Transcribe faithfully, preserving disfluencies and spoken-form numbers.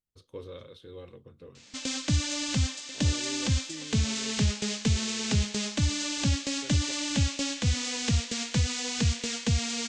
las cosas, Eduardo, cuéntame. Ahora digo, sí, vale. Eh, pero